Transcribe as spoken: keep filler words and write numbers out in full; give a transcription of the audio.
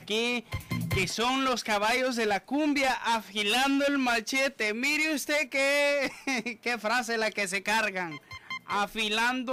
aquí, que son los caballos de la cumbia afilando el machete. Mire usted qué, qué frase la que se cargan, afilando